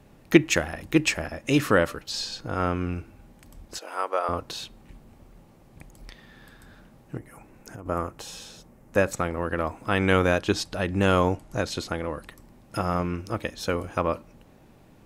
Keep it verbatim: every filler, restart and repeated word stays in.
Good try, good try. A for efforts. Um, so how about... There we go. How about... That's not going to work at all. I know that. Just, I know that's just not going to work. Um, okay, so how about...